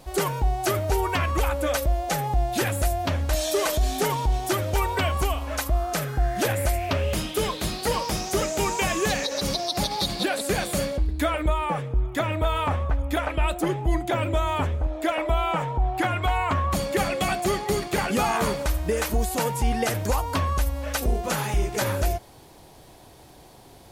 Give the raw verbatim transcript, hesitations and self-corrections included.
Sorti les drogues